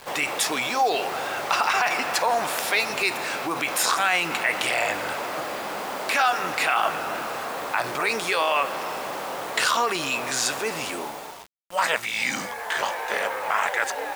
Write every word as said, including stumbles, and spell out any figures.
The Tuyul, I don't think it will be trying again. Come, come, and bring your colleagues with you. What have you got there, maggot?